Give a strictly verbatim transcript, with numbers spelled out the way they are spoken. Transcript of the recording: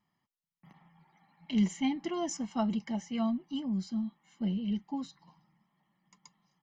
El centro de su fabricación y uso fue el Cusco.